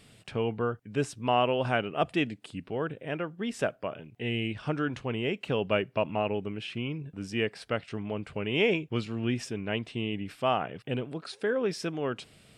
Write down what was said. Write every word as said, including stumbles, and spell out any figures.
October. This model had an updated keyboard and a reset button. A one hundred twenty-eight kilobyte model of the machine, the Z X Spectrum one twenty-eight, was released in nineteen eighty-five, and it looks fairly similar to